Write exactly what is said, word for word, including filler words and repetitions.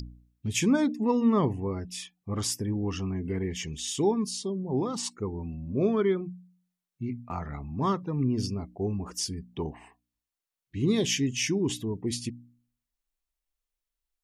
начинают волновать, растревоженные горячим солнцем, ласковым морем и ароматом незнакомых цветов. Пьянящее чувство постепенно